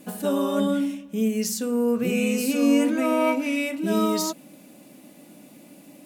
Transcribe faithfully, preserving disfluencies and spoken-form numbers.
y subirlo, y subirlo.